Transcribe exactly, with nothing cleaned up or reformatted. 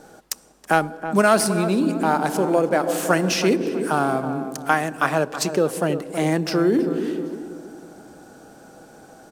Um, when I was in uni, uh, I thought a lot about friendship. Um, I, I had a particular friend, Andrew.